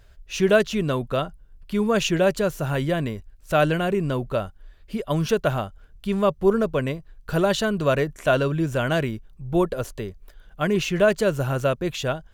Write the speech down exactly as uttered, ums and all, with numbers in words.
शिडाची नौका किंवा शिडाच्या सहाय्याने चालणारी नौका ही अंशतः किंवा पूर्णपणे खलाशांद्वारे चालवली जाणारी बोट असते आणि शिडाच्या जहाजापेक्षा